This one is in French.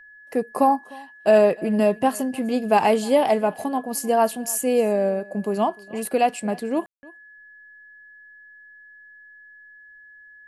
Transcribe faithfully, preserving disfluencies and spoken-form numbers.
que quand euh, une personne publique va agir, elle va prendre en considération ces euh, composantes. Jusque-là, tu m'as toujours?